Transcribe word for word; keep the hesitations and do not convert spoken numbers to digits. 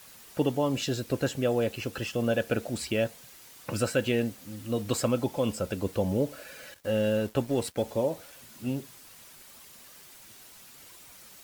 podobało mi się, że to też miało jakieś określone reperkusje w zasadzie no, do samego końca tego tomu. To było spoko.